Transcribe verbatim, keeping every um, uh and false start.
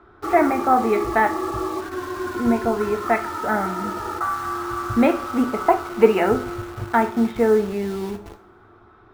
After make all the effects, make all the effects, um, make the effect videos, I can show you